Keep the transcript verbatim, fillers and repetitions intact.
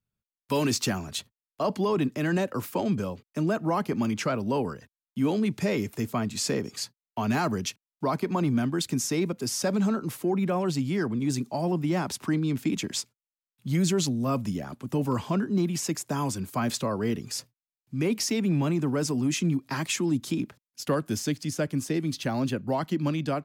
Bonus challenge. Upload an internet or phone bill and let Rocket Money try to lower it. You only pay if they find you savings. On average, Rocket Money members can save up to seven hundred forty dollars a year when using all of the app's premium features. Users love the app with over one hundred eighty-six thousand five-star ratings. Make saving money the resolution you actually keep. Start the sixty second savings challenge at rocket money dot